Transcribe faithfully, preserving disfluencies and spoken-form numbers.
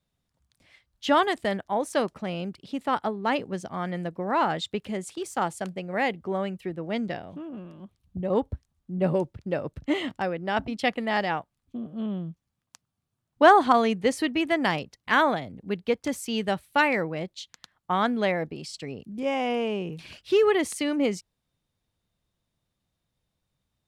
Jonathan also claimed he thought a light was on in the garage because he saw something red glowing through the window. Hmm. Nope, nope, nope. I would not be checking that out. Mm-mm. Well, Holly, this would be the night Alan would get to see the Fire Witch on Larrabee Street. Yay! He would assume his